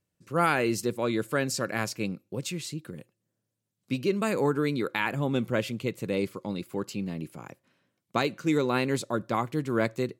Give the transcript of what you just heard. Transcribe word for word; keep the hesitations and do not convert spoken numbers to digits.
surprised if all your friends start asking, what's your secret? Begin by ordering your at-home impression kit today for only fourteen ninety-five dollars. Bite Clear aligners are doctor-directed,